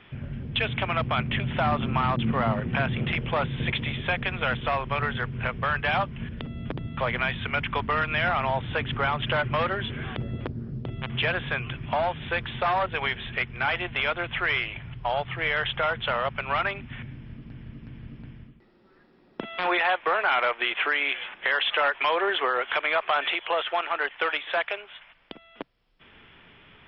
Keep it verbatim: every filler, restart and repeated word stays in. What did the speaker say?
Just coming up on two thousand miles per hour. Passing T plus sixty seconds. Our solid motors are, have burned out. Look like a nice symmetrical burn there on all six ground start motors. Jettisoned all six solids, and we've ignited the other three. All three air starts are up and running. And we have burnout of the three air start motors. We're coming up on T plus one hundred thirty seconds.